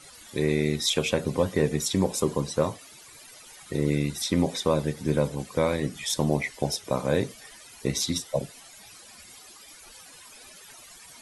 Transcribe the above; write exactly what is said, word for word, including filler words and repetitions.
Et sur chaque boîte, il y avait six morceaux comme ça. Et six morceaux avec de l'avocat et du saumon, je pense, pareil. Et six